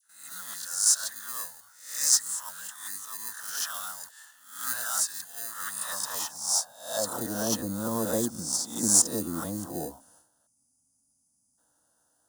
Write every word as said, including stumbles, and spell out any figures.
In the winter, as a girl, gazing from it is the look of a child who has uttered all her incantations, and could imagine no abatement in the steady rainfall.